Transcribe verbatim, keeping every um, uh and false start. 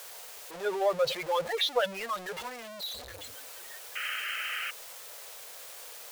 You know, the Lord must be going, thanks for letting me in on your plans.